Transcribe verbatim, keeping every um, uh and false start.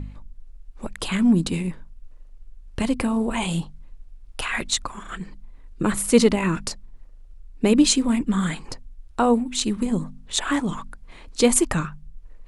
What can we do? Better go away. Carriage gone. Must sit it out. Maybe she won't mind. Oh, she will. Shylock. Jessica.